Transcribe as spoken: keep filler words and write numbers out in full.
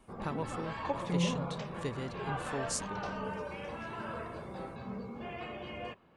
Powerful, efficient, vivid, and forceful.